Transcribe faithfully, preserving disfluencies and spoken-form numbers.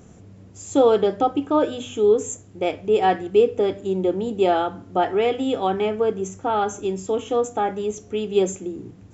so the topical issues that they are debated in the media but rarely or never discussed in social studies previously